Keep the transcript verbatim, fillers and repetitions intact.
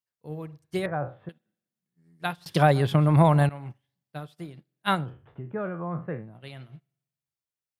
Och deras lastgrejer som de har när de lastar in. Annars tycker jag det var en fin arena.